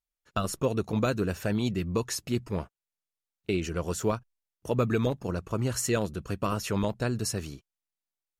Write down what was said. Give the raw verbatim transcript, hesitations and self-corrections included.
un sport de combat de la famille des boxe pieds-poings. Et je le reçois, probablement pour la première séance de préparation mentale de sa vie.